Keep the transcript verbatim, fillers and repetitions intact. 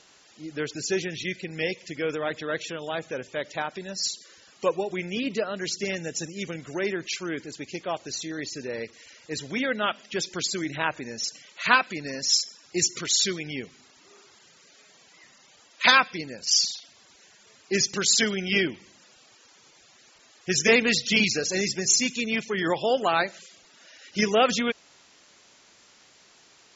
There's decisions you can make to go the right direction in life that affect happiness. But what we need to understand that's an even greater truth as we kick off the series today is we are not just pursuing happiness. Happiness is pursuing you. Happiness is pursuing you. His name is Jesus, and He's been seeking you for your whole life. He loves you